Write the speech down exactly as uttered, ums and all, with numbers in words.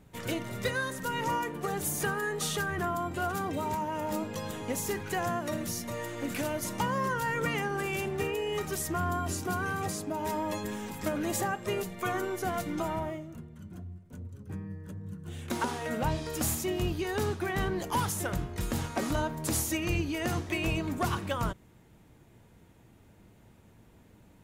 It fills my heart with sunshine all the while. Yes, it does. Because all I really need is a smile, smile, smile from these happy friends of mine. I like to see you grin, awesome. I love to see you beam, rock on.